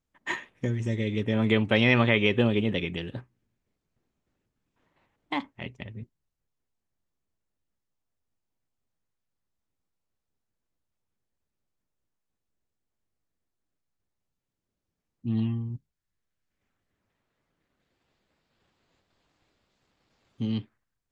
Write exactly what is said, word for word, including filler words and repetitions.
Gak bisa kayak gitu. Emang gameplaynya emang kayak gitu, makanya dari dulu. Hah, aja sih. Hmm. Hmm.